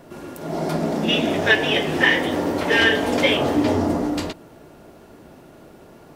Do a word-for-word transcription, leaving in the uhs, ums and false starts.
He's on the inside. Third state.